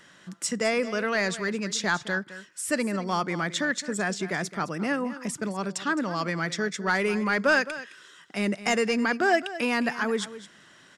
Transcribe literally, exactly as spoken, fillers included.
Today, literally, I was reading a chapter sitting in the lobby of my church because, as you guys probably know, I spend a lot of time in the lobby of my church writing my book and editing my book. And I was